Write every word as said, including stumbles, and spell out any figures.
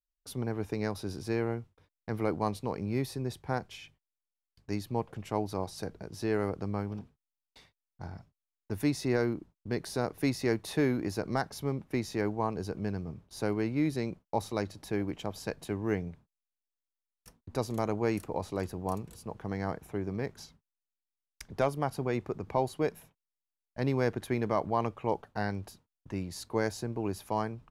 and everything else is at zero. Envelope one's not in use in this patch. These mod controls are set at zero at the moment. Uh, the V C O mixer, V C O two is at maximum, V C O one is at minimum. So we're using oscillator two, which I've set to ring. It doesn't matter where you put oscillator one, it's not coming out through the mix. It does matter where you put the pulse width. Anywhere between about one o'clock and the square symbol is fine.